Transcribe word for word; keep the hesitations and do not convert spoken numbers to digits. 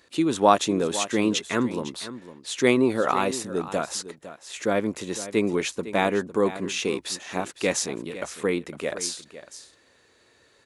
She was watching those strange emblems, straining her eyes to the dusk, striving to distinguish the battered, broken shapes, half guessing, yet afraid to guess.